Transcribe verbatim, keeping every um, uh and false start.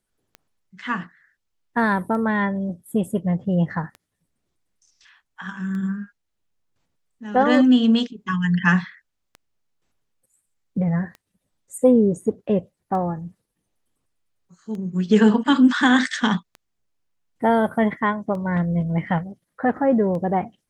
ค่ะอ่าประมาณสี่สิบนาทีค่ะอ่าแล้วก็เรื่องนี้มีกี่ตอนคะเดี๋ยวนะสี่สิบเอ็ดตอนโอ้โหเยอะมากๆค่ะก็ค่อนข้างประมาณหนึ่งเลยค่ะค่อยๆดูก็ได้